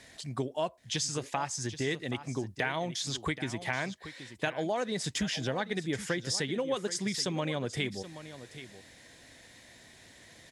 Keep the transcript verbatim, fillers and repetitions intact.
can go up just as fast as it did, and it can go down just as quick as it can, that a lot of the institutions are not going to be afraid to say, you know what, let's leave some money on the table.